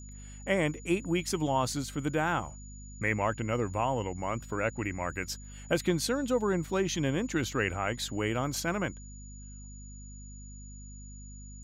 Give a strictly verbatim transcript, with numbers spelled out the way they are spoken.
and eight weeks of losses for the Dow. May marked another volatile month for equity markets as concerns over inflation and interest rate hikes weighed on sentiment.